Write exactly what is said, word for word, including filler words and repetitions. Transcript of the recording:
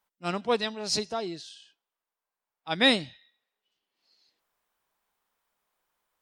Nós não podemos aceitar isso. Amém?